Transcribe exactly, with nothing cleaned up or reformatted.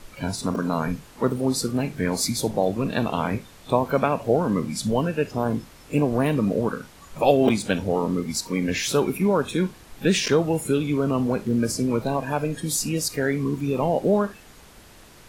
Cast Number nine, where the voice of Night Vale, Cecil Baldwin, and I talk about horror movies, one at a time, in a random order. I've always been horror movie squeamish, so if you are too, this show will fill you in on what you're missing without having to see a scary movie at all, or